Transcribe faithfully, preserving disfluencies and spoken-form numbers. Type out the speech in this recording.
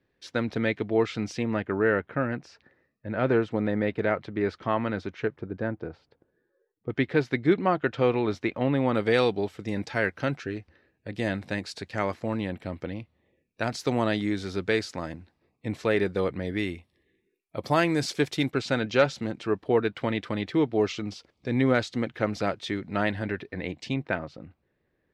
them to make abortion seem like a rare occurrence, and others when they make it out to be as common as a trip to the dentist. But because the Guttmacher total is the only one available for the entire country, again thanks to California and Company, that's the one I use as a baseline, inflated though it may be. Applying this fifteen percent adjustment to reported twenty twenty-two abortions, the new estimate comes out to nine hundred eighteen thousand.